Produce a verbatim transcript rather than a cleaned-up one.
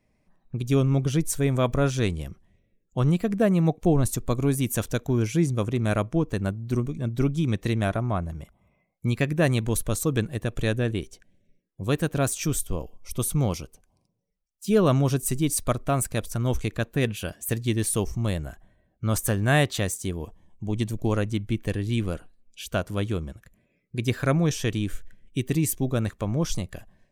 где он мог жить своим воображением. Он никогда не мог полностью погрузиться в такую жизнь во время работы над, друг, над другими тремя романами. Никогда не был способен это преодолеть. В этот раз чувствовал, что сможет. Тело может сидеть в спартанской обстановке коттеджа среди лесов Мэна, но остальная часть его будет в городе Биттер-Ривер, штат Вайоминг, где хромой шериф и три испуганных помощника